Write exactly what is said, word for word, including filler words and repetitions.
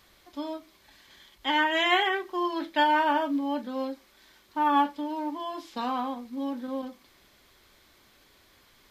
Elkustálmodott, hátul hosszamodott.